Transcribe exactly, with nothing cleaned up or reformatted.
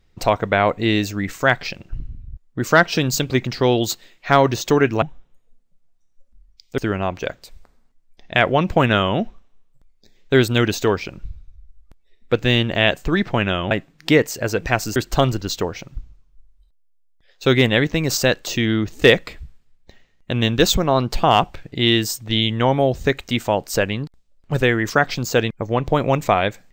talk about is refraction. Refraction simply controls how distorted light through an object. At one point oh, there's no distortion. But then at three point oh, light gets, as it passes, there's tons of distortion. So again, everything is set to thick. And then this one on top is the normal thick default setting with a refraction setting of one point one five